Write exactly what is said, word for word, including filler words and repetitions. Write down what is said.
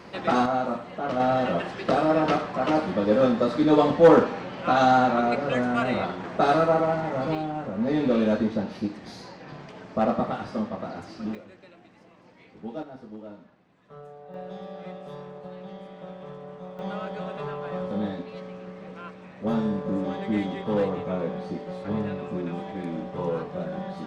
Tarap, tararap, tararap, tararap. Diba gano'n? Tapos ginawang four. Tarararara, tarararara. Ngayon gawin natin siyang six. Para pataas ng pataas. Subukan na, subukan. So, next. One, two, three, four, five, six. One, two, three, four, five, six.